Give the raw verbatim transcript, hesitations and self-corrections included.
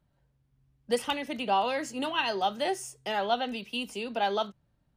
this one hundred fifty dollars, you know why I love this? And I love M V P too, but I love